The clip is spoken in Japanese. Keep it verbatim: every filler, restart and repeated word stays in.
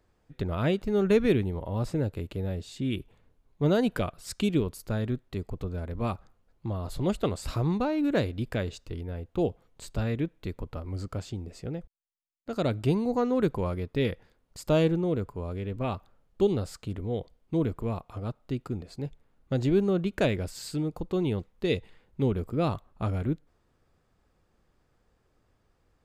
っていうのは相手のレベルにも合わせなきゃいけないし、まあ、何かスキルを伝えるっていうことであれば、まあその人のさんばいぐらい理解していないと伝えるっていうことは難しいんですよね。だから言語化能力を上げて伝える能力を上げれば、どんなスキルも能力は上がっていくんですね。まあ、自分の理解が進むことによって能力が上がる。